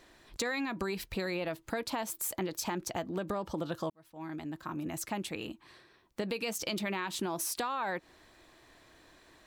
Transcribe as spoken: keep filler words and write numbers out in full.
during a brief period of protests and attempt at liberal political reform in the communist country. The biggest international star